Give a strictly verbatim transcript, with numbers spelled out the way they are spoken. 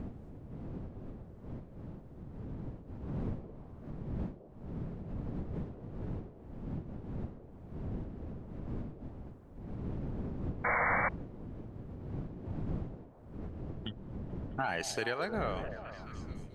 Ah, isso seria legal.